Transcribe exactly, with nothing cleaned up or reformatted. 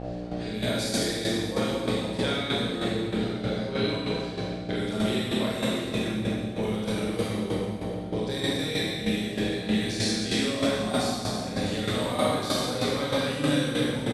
me hace igual que ya me recuerdo, pero también imagino que importa el juego potente y en ese sentido además energía renovable sobre la gallina del